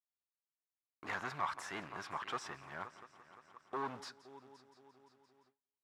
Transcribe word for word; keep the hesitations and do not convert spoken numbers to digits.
Ja, das macht Sinn, das macht schon Sinn, ja. Und